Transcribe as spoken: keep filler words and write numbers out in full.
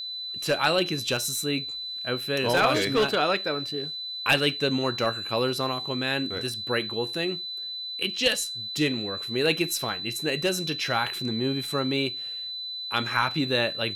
to I like his Justice League outfit. Oh, that okay. was cool too. I like that one too. I like the more darker colors on Aquaman. Right. This bright gold thing, it just didn't work for me. Like, it's fine. It's it doesn't detract from the movie for me. I'm happy that like